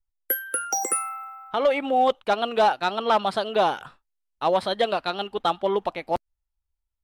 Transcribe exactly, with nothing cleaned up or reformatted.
Halo Imut, kangen nggak? Kangen lah, masa enggak? Awas aja nggak kangenku tampol lu pakai kotak.